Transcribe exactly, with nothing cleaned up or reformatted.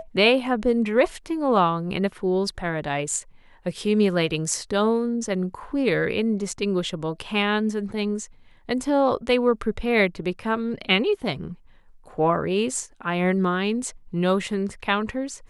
They have been drifting along in a fool's paradise, accumulating stones and queer, indistinguishable cans and things, until they were prepared to become anything. Quarries, iron mines, notions counters,